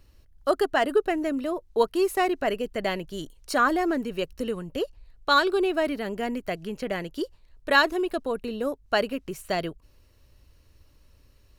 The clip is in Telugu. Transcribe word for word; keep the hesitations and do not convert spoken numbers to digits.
ఒక పరుగు పందెంలో ఒకేసారి పరుగెత్తడానికి చాలా మంది వ్యక్తులు ఉంటే, పాల్గొనేవారి రంగాన్ని తగ్గించడానికి ప్రాథమిక పోటీల్లో పరుగెట్టిస్తారు.